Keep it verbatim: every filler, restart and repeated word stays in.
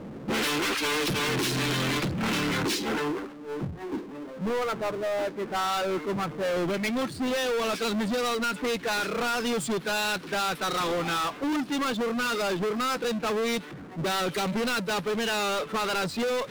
Molt bona tarda, què tal, com esteu? Benvinguts sigueu a la transmissió del Nàstic a Ràdio Ciutat de Tarragona. Última jornada, jornada trenta-vuit del campionat de Primera Federació